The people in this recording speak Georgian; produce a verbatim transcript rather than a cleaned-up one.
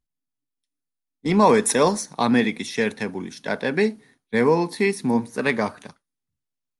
იმავე წელს ამერიკის შეერთებული შტატები რევოლუციის მომსწრე გახდა.